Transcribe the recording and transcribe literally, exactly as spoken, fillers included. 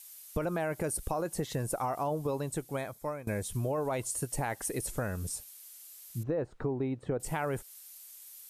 But America's politicians are unwilling to grant foreigners more rights to tax its firms. This could lead to a tariff